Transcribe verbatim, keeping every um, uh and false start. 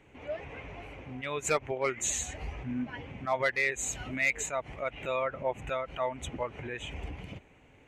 News of Wolves nowadays makes up a third of the town's population.